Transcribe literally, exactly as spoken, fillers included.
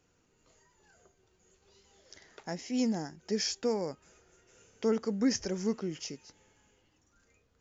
афина ты что только быстро выключить